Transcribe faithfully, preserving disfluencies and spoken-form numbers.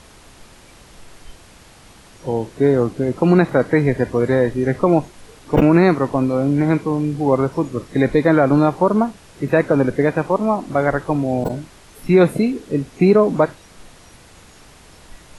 Ok, ok, como una estrategia se podría decir. Es como, como un ejemplo, cuando un ejemplo un jugador de fútbol que le pega en la una forma y sabe que cuando le pega esa forma va a agarrar como sí o sí el tiro va.